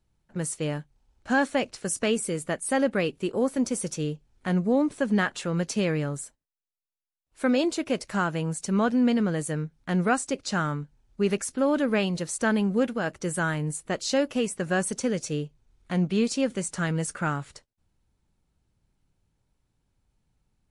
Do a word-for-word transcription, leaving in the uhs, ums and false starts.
atmosphere, perfect for spaces that celebrate the authenticity and warmth of natural materials. From intricate carvings to modern minimalism and rustic charm, we've explored a range of stunning woodwork designs that showcase the versatility and beauty of this timeless craft.